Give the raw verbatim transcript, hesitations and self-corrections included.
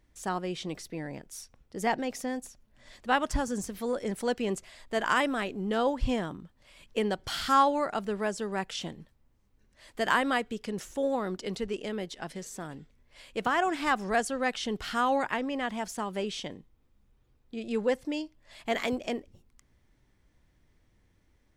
salvation experience. Does that make sense? The Bible tells us in Philippians that I might know him in the power of the resurrection, that I might be conformed into the image of his Son. If I don't have resurrection power, I may not have salvation. You, you with me? And, and, and